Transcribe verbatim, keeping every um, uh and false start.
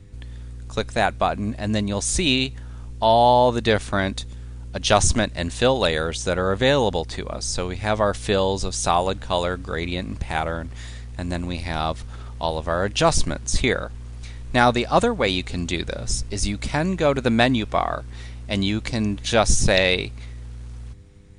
Click that button, and then you'll see all the different adjustment and fill layers that are available to us. So we have our fills of solid color, gradient, and pattern, and then we have all of our adjustments here. Now the other way you can do this is you can go to the menu bar and you can just say